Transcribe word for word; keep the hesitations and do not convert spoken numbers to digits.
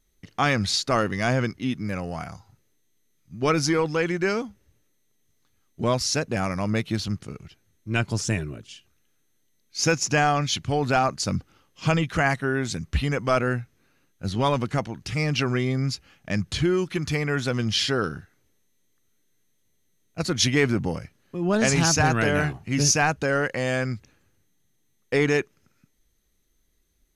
I am starving. I haven't eaten in a while. What does the old lady do? Well, sit down and I'll make you some food. Knuckle sandwich. Sits down. She pulls out some honey crackers and peanut butter, as well as a couple of tangerines and two containers of Ensure. That's what she gave the boy. Well, what is and he sat right there. Now? He this... sat there and ate it.